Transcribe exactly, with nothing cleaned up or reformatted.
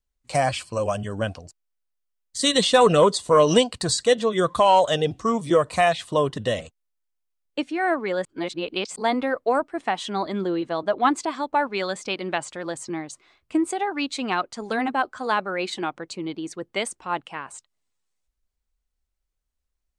cash flow on your rentals. See the show notes for a link to schedule your call and improve your cash flow today. If you're a real estate lender or professional in Louisville that wants to help our real estate investor listeners, consider reaching out to learn about collaboration opportunities with this podcast.